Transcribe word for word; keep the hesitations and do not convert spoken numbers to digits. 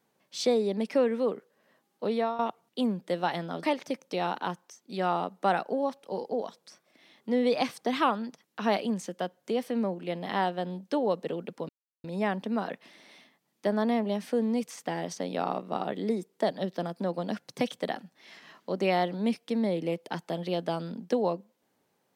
tjejer med kurvor. Och jag inte var en av. Själv tyckte jag att jag bara åt och åt. Nu i efterhand har jag insett att det förmodligen även då berodde på min hjärntumör. Den har nämligen funnits där sedan jag var liten utan att någon upptäckte den. Och det är mycket möjligt att den redan då